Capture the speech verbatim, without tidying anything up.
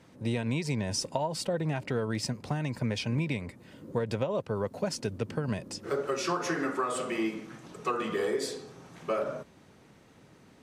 The uneasiness all starting after a recent planning commission meeting where a developer requested the permit. A, a short treatment for us would be thirty days, but